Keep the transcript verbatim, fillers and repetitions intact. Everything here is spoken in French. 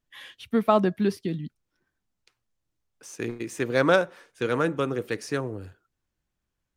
je peux faire de plus que lui. C'est, c'est, vraiment, c'est vraiment une bonne réflexion.